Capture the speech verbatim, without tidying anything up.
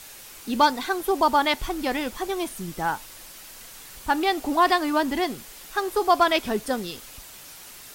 이번 항소법원의 판결을 환영했습니다. 반면 공화당 의원들은 항소법원의 결정이